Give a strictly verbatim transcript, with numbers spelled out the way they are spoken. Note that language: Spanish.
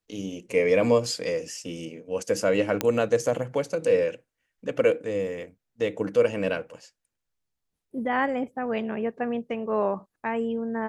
y que viéramos eh, si vos te sabías algunas de estas respuestas de, de, pre- de, de cultura general, pues. Dale, está bueno. Yo también tengo ahí una